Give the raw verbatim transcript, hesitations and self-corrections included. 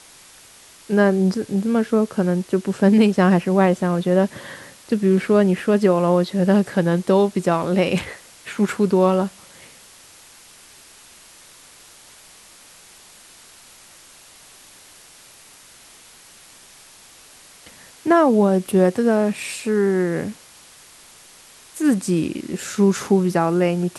那你这你这么说，可能就不分内向还是外向。我觉得，就比如说你说久了，我觉得可能都比较累，输出多了。那我觉得是自己输出比较累，你